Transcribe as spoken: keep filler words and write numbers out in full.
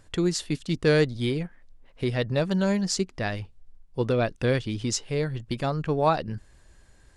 To his fifty-third year, he had never known a sick day, although at thirty his hair had begun to whiten.